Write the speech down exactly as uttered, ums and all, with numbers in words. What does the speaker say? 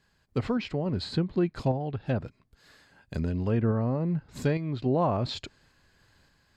The first one is simply called Heaven, and then later on, Things Lost.